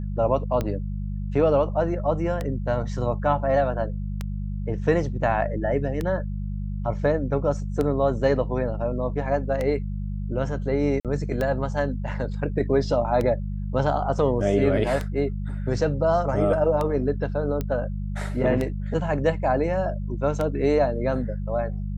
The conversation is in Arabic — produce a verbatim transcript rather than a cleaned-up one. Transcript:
ضربات قاضيه. في بقى ضربات قاضيه قاضيه انت مش هتتوقعها في اي لعبه تانيه. الفينش بتاع اللعيبه هنا حرفيا انت ممكن اصلا تصير اللي هو ازاي ضافوا هنا، فاهم؟ اللي هو في حاجات بقى ايه، اللي هو مثلا تلاقيه ماسك اللاعب مثلا فرتك وشه او حاجه، مثلا قسم نصين ايوه مش ايوه. عارف ايه، مشات بقى رهيبه اه قوي قوي اللي انت فاهم، اللي هو انت يعني تضحك ضحك عليها وفي نفس الوقت ايه يعني جامده اللي هو يعني